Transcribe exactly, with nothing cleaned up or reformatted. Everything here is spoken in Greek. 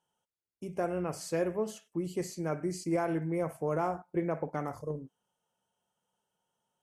Ήταν ένας Σέρβος που είχε συναντήσει άλλη μια φορά πριν από κάνα χρόνο.